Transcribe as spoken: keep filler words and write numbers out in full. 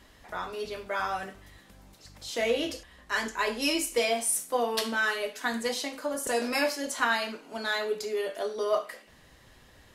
brown, medium brown shade. And I use this for my transition colour. So most of the time when I would do a look,